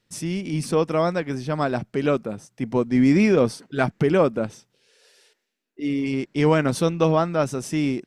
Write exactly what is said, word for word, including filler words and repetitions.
Sí, hizo otra banda que se llama Las Pelotas, tipo Divididos, Las Pelotas. Y, y bueno, son dos bandas así